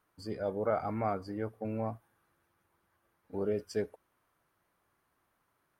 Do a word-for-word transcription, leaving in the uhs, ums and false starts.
umucuruzi abura amazi yo kunywa uretse kunywa